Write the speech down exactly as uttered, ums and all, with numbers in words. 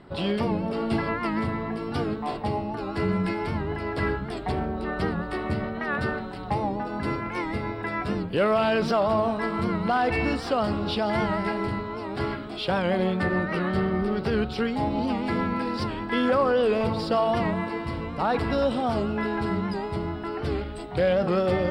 Dieu. Your eyes are like the sunshine shining through the trees. Your lips are like the honey, bear the